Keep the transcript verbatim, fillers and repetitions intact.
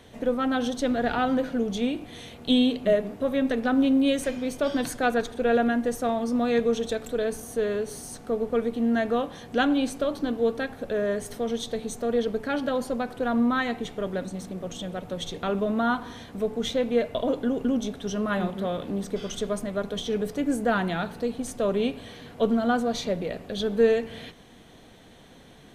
Inspirowana życiem realnych ludzi i e, powiem tak, dla mnie nie jest jakby istotne wskazać, które elementy są z mojego życia, które z, z kogokolwiek innego. Dla mnie istotne było tak e, stworzyć tę historię, żeby każda osoba, która ma jakiś problem z niskim poczuciem wartości albo ma wokół siebie o, lu, ludzi, którzy mają to niskie poczucie własnej wartości, żeby w tych zdaniach, w tej historii odnalazła siebie, żeby